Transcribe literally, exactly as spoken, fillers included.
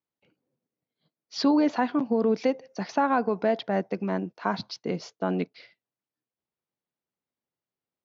Сүүгээ саяхан хөөрүүлээд загсаагаагүй байж байдаг маань таарч дээ ёстой нэг.